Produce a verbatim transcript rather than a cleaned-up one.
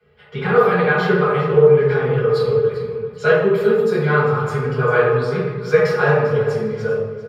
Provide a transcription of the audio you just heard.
Die kann auf eine ganz schön beeindruckende Karriere zurückblicken. Seit gut fünfzehn Jahren macht sie mittlerweile Musik, sechs Alben trägt sie in dieser